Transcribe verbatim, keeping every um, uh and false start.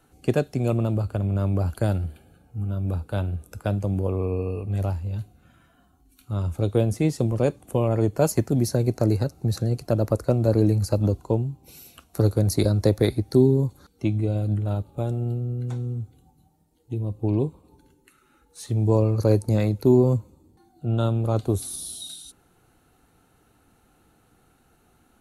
Kita tinggal menambahkan menambahkan menambahkan tekan tombol merah ya. Nah, frekuensi, sumber rate, polaritas itu bisa kita lihat, misalnya kita dapatkan dari linksat dot com. Frekuensi antp itu tiga delapan lima nol, simbol rate-nya itu enam ratus.